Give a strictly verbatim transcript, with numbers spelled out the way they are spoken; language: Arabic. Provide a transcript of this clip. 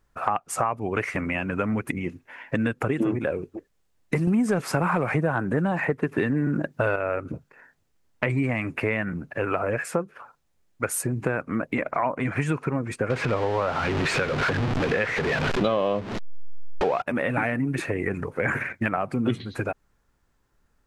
صعب ورخم يعني دمه تقيل، ان الطريق مم. طويل قوي. الميزه بصراحه الوحيده عندنا حته ان آه، ايا كان اللي هيحصل، بس انت ما يع- مفيش دكتور ما بيشتغلش لو هو عايز يشتغل، فاهم من الاخر يعني. اه اه. هو العيانين مش هيقلوا، فاهم يعني على طول الناس بتتعب.